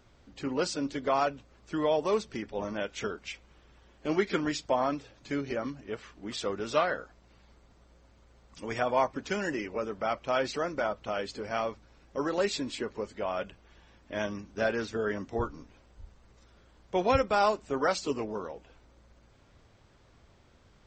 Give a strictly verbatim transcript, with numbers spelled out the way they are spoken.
to listen to God through all those people in that church. And we can respond to Him if we so desire. We have opportunity, whether baptized or unbaptized, to have a relationship with God, and that is very important. But what about the rest of the world?